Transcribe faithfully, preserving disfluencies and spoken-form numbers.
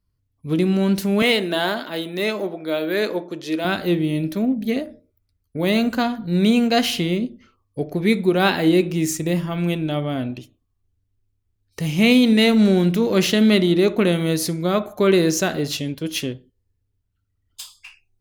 Buri muntu weena aine obugabe okugira ebintu bye wenka ningashi okubigura ayegisire hamwe n'abandi. Tihaine muntu oshemereire kuremesibwa kukoresa ekintu kye.